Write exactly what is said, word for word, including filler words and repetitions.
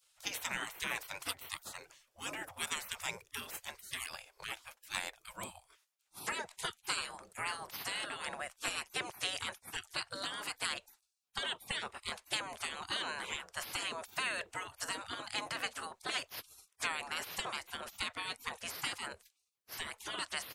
Based on our science and tech section, wondered whether something else entirely might have played a role. Shrimp cocktail, grilled sirloin with canned kimchi and saffron lava cake. Donald Trump and Kim Jong-un had the same food brought to them on individual plates during their summit on February twenty-seventh. Psychologists